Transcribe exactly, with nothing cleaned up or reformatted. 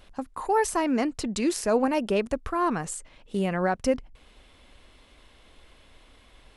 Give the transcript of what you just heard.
"Of course I meant to do so when I gave the promise," he interrupted.